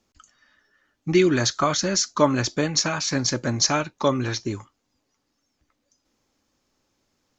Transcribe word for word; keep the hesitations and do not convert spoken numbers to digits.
Diu les coses com les pensa sense pensar com les diu.